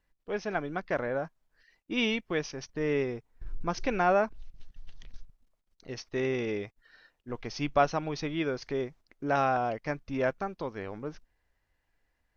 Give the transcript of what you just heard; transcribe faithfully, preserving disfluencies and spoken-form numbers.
pues en la misma carrera. Y pues este, más que nada, este, lo que sí pasa muy seguido es que la cantidad tanto de hombres